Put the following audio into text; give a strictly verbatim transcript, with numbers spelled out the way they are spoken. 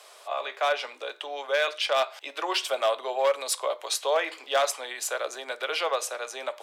Ali kažem da je tu veća i društvena odgovornost koja postoji, jasno i sa razine država, sa razina